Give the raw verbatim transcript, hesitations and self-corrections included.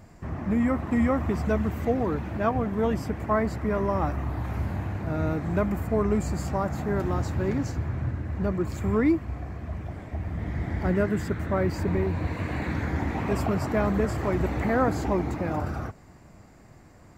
New York, New York is number four. That one really surprised me a lot. Uh, number four Lucid Slots here in Las Vegas. Number three, another surprise to me. This one's down this way, the Paris Hotel.